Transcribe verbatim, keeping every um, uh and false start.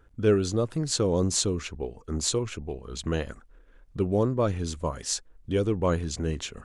There is nothing so unsociable and sociable as man, the one by his vice, the other by his nature.